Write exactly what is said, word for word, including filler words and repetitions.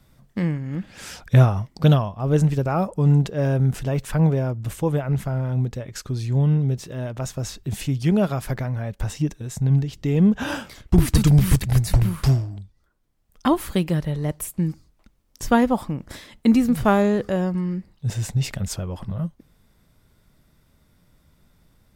Mhm. Ja, genau. Aber wir sind wieder da und ähm, vielleicht fangen wir, bevor wir anfangen mit der Exkursion, mit äh, was, was in viel jüngerer Vergangenheit passiert ist, nämlich dem Aufreger der letzten zwei Wochen. In diesem Fall ähm, es ist nicht ganz zwei Wochen, oder?